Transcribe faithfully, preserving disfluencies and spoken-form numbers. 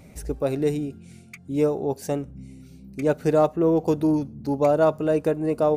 इसके पहले ही ये ऑप्शन, या फिर आप लोगों को दोबारा अप्लाई करने का